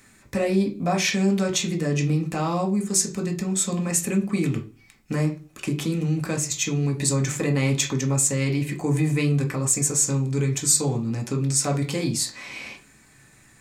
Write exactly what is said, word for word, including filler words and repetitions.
para ir baixando a atividade mental e você poder ter um sono mais tranquilo, né? Porque quem nunca assistiu um episódio frenético de uma série e ficou vivendo aquela sensação durante o sono, né? Todo mundo sabe o que é isso.